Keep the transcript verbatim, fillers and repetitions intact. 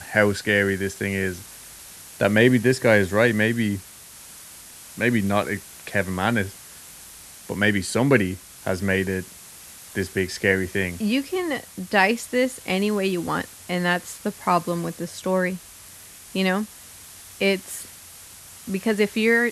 how scary this thing is, that maybe this guy is right. Maybe, maybe not Kevin Mannis, but maybe somebody has made it this big scary thing. You can dice this any way you want, and that's the problem with the story. You know, it's because if you're